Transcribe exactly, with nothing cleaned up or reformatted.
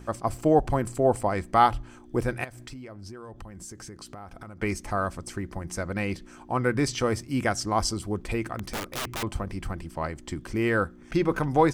a four point four five bat with an F T of zero point six six bat and a base tariff of three point seven eight. Under this choice, E GAT's losses would take until April twenty twenty-five to clear. People can voice